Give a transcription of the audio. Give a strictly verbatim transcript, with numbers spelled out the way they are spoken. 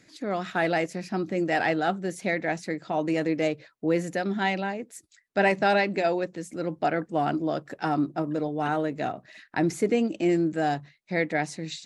Natural highlights are something that I love. This hairdresser called the other day wisdom highlights, but I thought I'd go with this little butter blonde look um, a little while ago. I'm sitting in the hairdresser's